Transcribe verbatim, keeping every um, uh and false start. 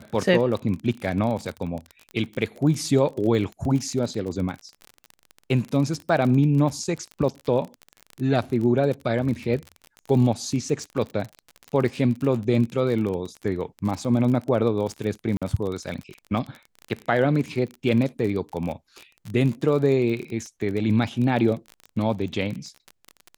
por sí. todo lo que implica, ¿no? O sea, como el prejuicio o el juicio hacia los demás. Entonces, para mí no se explotó la figura de Pyramid Head como sí se explota, por ejemplo, dentro de los, te digo, más o menos me acuerdo, dos, tres primeros juegos de Silent Hill, ¿no? Que Pyramid Head tiene, te digo, como dentro de este, del imaginario, ¿no? De James,